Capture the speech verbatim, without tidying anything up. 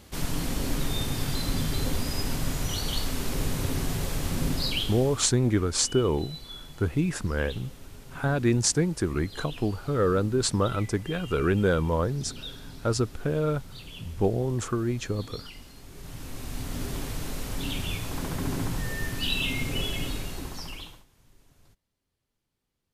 More singular still, the Heathmen had instinctively coupled her and this man together in their minds as a pair born for each other.